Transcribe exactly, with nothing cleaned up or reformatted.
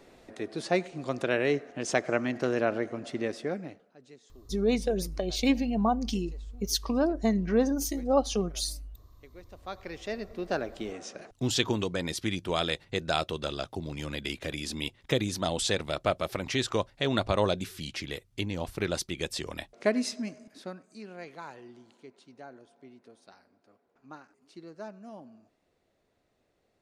Tu sai che incontrerei nel sacramento della riconciliazione? The razors by shaving a monkey. It's cruel and results in lawsuits. E questo fa crescere tutta la Chiesa. Un secondo bene spirituale è dato dalla comunione dei carismi. Carisma, osserva Papa Francesco, è una parola difficile e ne offre la spiegazione. Carismi sono i regali che ci dà lo Spirito Santo, ma ci lo dà non